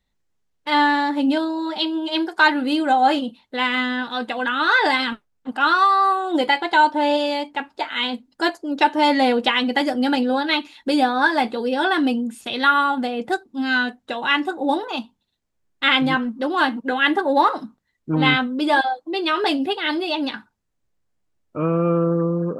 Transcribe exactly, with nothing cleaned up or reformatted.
À, hình như em em có coi review rồi, là ở chỗ đó là có người ta có cho thuê cắm trại, có cho thuê lều trại người ta dựng cho mình luôn anh. Bây giờ á, là chủ yếu là mình sẽ lo về thức à, chỗ ăn thức uống này. À nhầm, đúng rồi, đồ ăn thức uống. Ừ. Là bây giờ không biết nhóm mình thích ăn gì anh nhỉ? Ờ,